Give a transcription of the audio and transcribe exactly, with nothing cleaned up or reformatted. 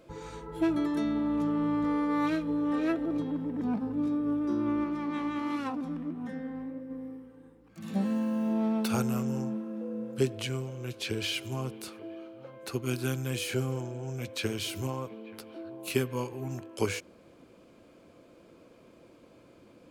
تنمو به جون چشمات، تو بده نشون چشمات که با اون قش